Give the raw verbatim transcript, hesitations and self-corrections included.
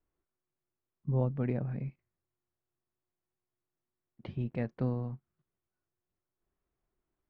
बहुत बढ़िया भाई। ठीक है तो